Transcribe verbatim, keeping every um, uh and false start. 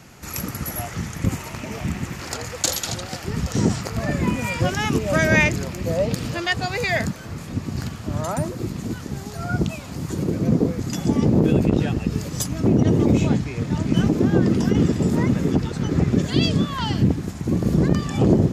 Come on, Ray Ray. Okay. Come back over here. All right. Billy, get you out like this. You should be able to.